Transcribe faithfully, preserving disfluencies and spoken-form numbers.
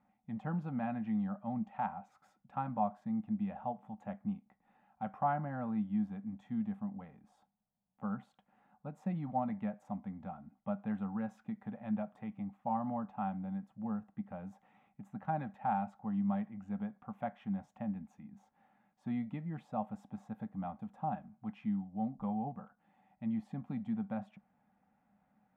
In terms of managing your own tasks, time boxing can be a helpful technique. I primarily use it in two different ways. First, let's say you want to get something done, but there's a risk it could end up taking far more time than it's worth because it's the kind of task where you might exhibit perfectionist tendencies. So you give yourself a specific amount of time, which you won't go over, and you simply do the best